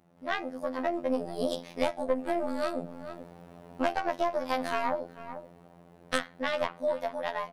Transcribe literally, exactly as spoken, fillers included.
นั่นคือคนทำให้มึงเป็นอย่างนี้และกูเป็นเพื่อนมึงไม่ต้องมาแก้ตัวแทนเขาอ่ะน่าอยากพูดจะพูดอะไร